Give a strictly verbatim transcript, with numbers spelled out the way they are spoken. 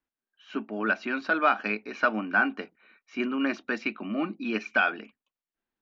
Su población salvaje es abundante, siendo una especie común y estable.